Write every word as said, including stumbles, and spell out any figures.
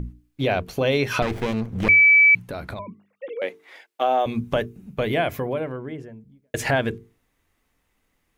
Yeah, play hyphen dot com. Anyway, um, but but yeah, for whatever reason, you guys have it